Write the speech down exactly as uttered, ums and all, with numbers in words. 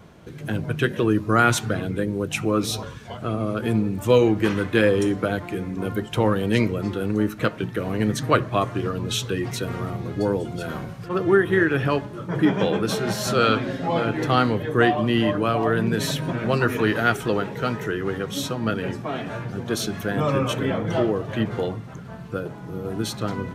and particularly brass banding, which was uh, in vogue in the day back in uh, Victorian England, and we've kept it going, and it's quite popular in the States and around the world now. So we're here to help people. This is uh, a time of great need. While we're in this wonderfully affluent country, we have so many uh, disadvantaged and poor people that uh, this time of